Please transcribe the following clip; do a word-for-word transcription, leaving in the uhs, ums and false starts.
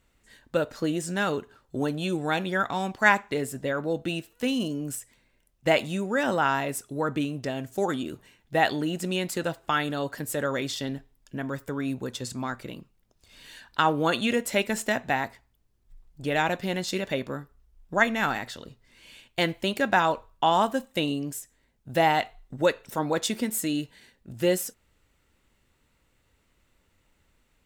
But please note, when you run your own practice, there will be things that you realize were being done for you. That leads me into the final consideration, number three, which is marketing. I want you to take a step back, get out a pen and sheet of paper right now, actually, and think about all the things that what from what you can see, this